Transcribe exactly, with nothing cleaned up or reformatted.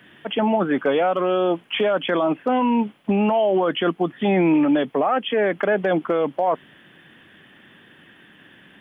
Facem muzică, iar ceea ce lansăm, nouă cel puțin ne place, credem că poate